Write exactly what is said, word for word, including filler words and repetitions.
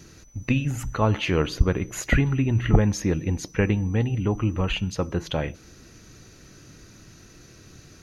These cultures were extremely influential in spreading many local versions of the style.